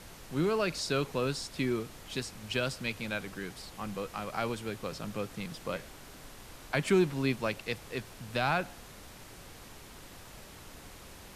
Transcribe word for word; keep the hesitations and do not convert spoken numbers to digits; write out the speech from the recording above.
We were like so close to just just making it out of groups on both. I, I was really close on both teams, but I truly believe like if if that